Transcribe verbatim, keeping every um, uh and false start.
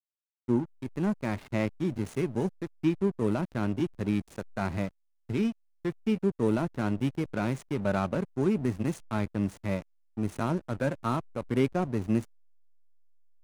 To इतना cash है कि जिसे वो बावन तोला चांदी खरीद सकता है। थ्री बावन तोला चांदी के प्राइस के बराबर कोई बिजनेस आइटम्स है। मिसाल, अगर आप कपड़े का बिजनेस